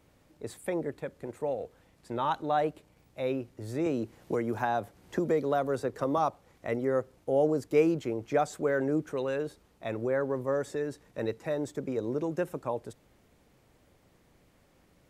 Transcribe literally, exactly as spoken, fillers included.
is fingertip control. It's not like a Z where you have two big levers that come up and you're always gauging just where neutral is and where reverse is, and it tends to be a little difficult to